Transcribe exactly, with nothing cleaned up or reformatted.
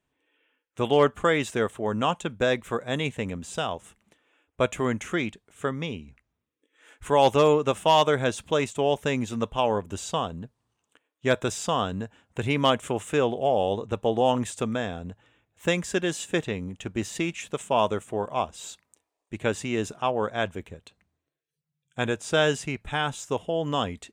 The Lord prays, therefore, not to beg for anything himself, but to entreat for me. For although the Father has placed all things in the power of the Son, yet the Son, that he might fulfill all that belongs to man, thinks it is fitting to beseech the Father for us, because he is our advocate. And it says he passed the whole night